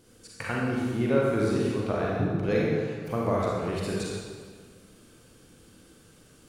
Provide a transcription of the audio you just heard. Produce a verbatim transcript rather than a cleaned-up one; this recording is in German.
Das kann nicht jeder für sich unter einen Hut bringen, Frank Walter berichtet.